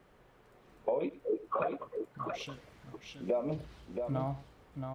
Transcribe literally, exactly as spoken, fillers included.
Poi? Poi? Oh shit, oh shit. Got me? Got me? No, no.